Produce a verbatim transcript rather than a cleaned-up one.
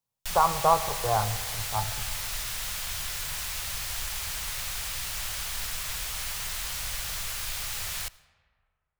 İslam daha çok beğenmiştim sanki.